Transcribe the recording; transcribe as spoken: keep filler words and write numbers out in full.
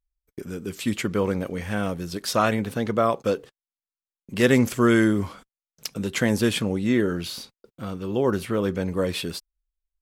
the, the future building that we have is exciting to think about. But getting through the transitional years, uh, the Lord has really been gracious